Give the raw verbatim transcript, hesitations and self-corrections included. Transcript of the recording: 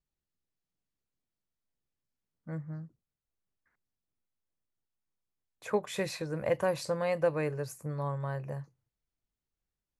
Hı hı. Çok şaşırdım. Et haşlamaya da bayılırsın normalde.